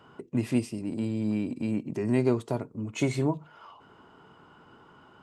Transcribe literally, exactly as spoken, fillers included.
difícil y, y- y te tiene que gustar muchísimo